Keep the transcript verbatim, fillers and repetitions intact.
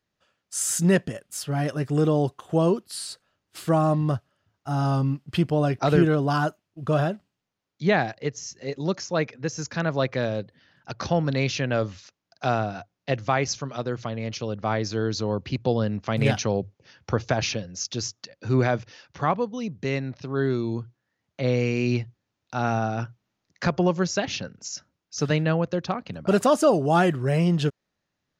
snippets, right? Like little quotes from um, people like Other, Peter Lot. Go ahead. Yeah, it's it looks like this is kind of like a a culmination of uh, advice from other financial advisors or people in financial yeah. professions, just who have probably been through a uh, couple of recessions, so they know what they're talking about. But it's also a wide range of